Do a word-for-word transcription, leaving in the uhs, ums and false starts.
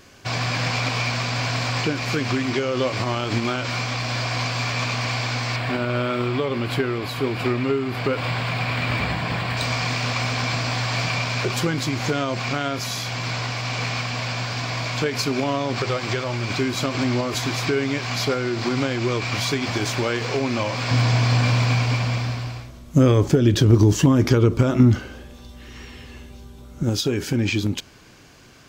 Don't think we can go a lot higher than that. Uh, a lot of material still to remove, but a twenty thou pass takes a while, but I can get on and do something whilst it's doing it, so we may well proceed this way or not. Well, fairly typical fly cutter pattern. I say finishes and